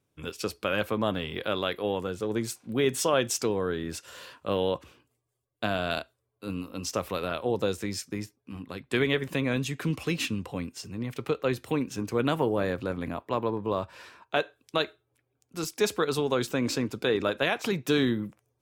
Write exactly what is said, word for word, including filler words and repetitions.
that's just there for money, uh, like, or there's all these weird side stories, or uh, and and stuff like that, or there's these these like doing everything earns you completion points, and then you have to put those points into another way of leveling up, blah blah blah blah. Uh, like, as disparate as all those things seem to be, like, they actually do